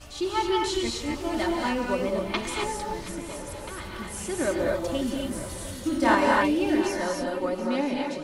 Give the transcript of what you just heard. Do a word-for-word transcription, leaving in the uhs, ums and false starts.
She had been strictly brought up by a woman of excellent principles, considerable attainments, who died a year or so before the marriage.